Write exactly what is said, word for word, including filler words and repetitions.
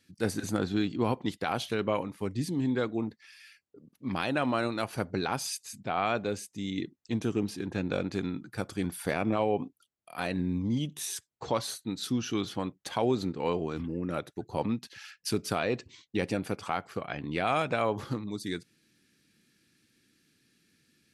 Das ist natürlich überhaupt nicht darstellbar und vor diesem Hintergrund meiner Meinung nach verblasst da, dass die Interimsintendantin Katrin Fernau einen Mietkostenzuschuss von tausend Euro im Monat bekommt zurzeit. Die hat ja einen Vertrag für ein Jahr, da muss ich jetzt